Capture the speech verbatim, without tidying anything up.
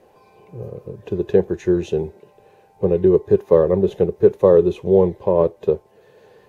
uh, to the temperatures and when I do a pit fire. And I'm just going to pit fire this one pot uh,